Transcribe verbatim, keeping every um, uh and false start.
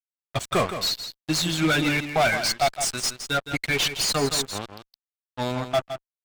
Of course, this usually requires access to the application source code or